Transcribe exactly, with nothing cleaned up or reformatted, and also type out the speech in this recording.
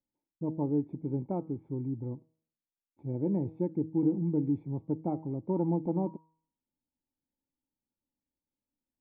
dopo averci presentato il suo libro. C'è Venezia, che è pure un bellissimo spettacolo. L'attore molto noto